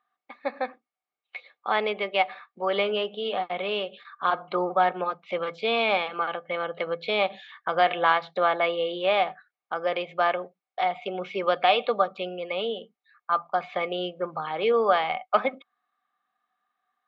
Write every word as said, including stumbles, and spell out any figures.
और नहीं तो क्या, बोलेंगे कि अरे आप दो बार मौत से बचे हैं, मरते मरते बचे हैं, अगर लास्ट वाला यही है, अगर इस बार ऐसी मुसीबत आई तो बचेंगे नहीं, आपका शनि एकदम भारी हुआ है। और